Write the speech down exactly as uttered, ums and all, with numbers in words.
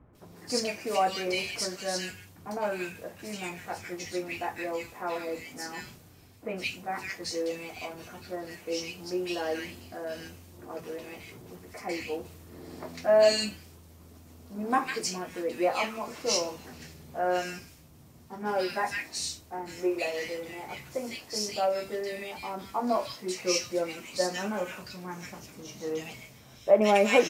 give me a few ideas, because um, I know a few manufacturers are bringing back the old power heads now. I think Vax are doing it on a couple of things, Relay um, are doing it with the cable. Um, Pneumatic might do it yet, I'm not sure. Um, I know Vax and Relay are doing it, I think Fibo are doing it, I'm, I'm not too sure to be honest. Um, I know a couple of manufacturers are doing it. But anyway, hope